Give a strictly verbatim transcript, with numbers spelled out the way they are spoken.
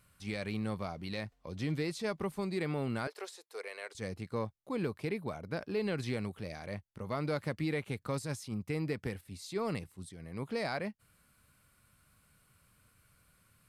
energia rinnovabile. Oggi invece approfondiremo un altro settore energetico, quello che riguarda l'energia nucleare, provando a capire che cosa si intende per fissione e fusione nucleare,